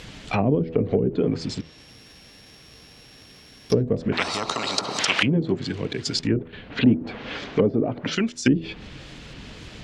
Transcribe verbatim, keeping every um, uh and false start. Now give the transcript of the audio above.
Aber Stand heute, und das ist ein Zeug, was mit der herkömmlichen Turbine, so wie sie heute existiert, fliegt. neunzehnhundertachtundfünfzig